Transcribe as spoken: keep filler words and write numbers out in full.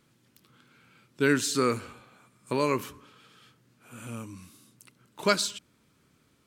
There's uh, a lot of um, questions